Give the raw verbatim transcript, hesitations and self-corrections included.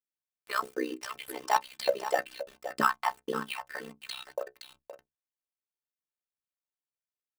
Feel free to visit w w w dot f b i hacker dot org.